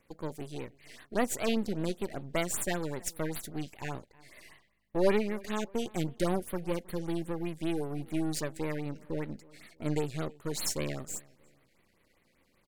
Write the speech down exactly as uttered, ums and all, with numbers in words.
Look over here. Let's aim to make it a bestseller its first week out. Order your copy, and don't forget to leave a review. Reviews are very important, and they help push sales.